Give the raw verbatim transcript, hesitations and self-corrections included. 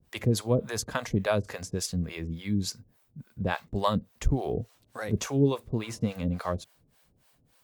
Because what this country does consistently is use that blunt tool, right. the tool of policing and incarceration